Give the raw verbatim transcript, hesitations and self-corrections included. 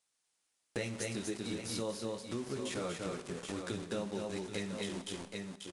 Thanks to the exhaust supercharger, we could double the engine.